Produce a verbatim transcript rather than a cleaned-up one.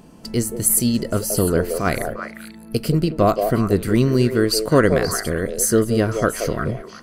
is the Seed of Solar Fire. It can be bought from the Dreamweaver's quartermaster, Sylvia Hartshorn,